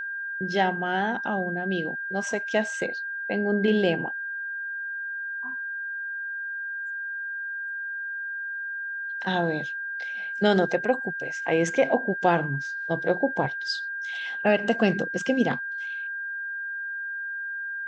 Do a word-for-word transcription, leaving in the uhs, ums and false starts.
Llamada a un amigo. No sé qué hacer. Tengo un dilema. A ver. No, no te preocupes. Ahí es que ocuparnos, no preocuparnos. A ver, te cuento. Es que mira,